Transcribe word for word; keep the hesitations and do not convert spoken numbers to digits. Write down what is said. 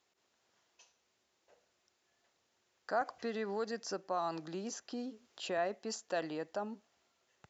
как переводится по английский чай пистолетом